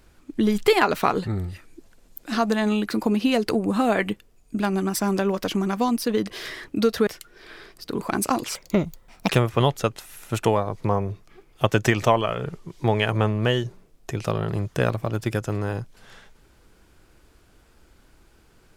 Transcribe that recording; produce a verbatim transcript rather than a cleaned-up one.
lite i alla fall. Mm. Hade den liksom kommit helt ohörd bland en massa andra låtar som man har vant sig vid, då tror jag att stor chans alls. Mm. Kan vi på något sätt förstå att man att det tilltalar många, men mig tilltalar den inte i alla fall. Jag tycker att den är